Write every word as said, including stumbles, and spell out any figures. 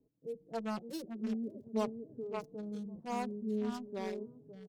It's about twenty minutes walk to Penhas Road.